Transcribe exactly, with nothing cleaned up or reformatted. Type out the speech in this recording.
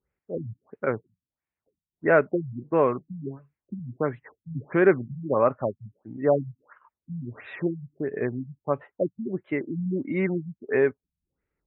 Evet. Evet. Ya, doğru, doğru. Tabii ki. Şöyle bir durum da var kardeşim. Yani, şimdi, eee, müzik falan. Ya, tabii ki iyi iyi müzik, eee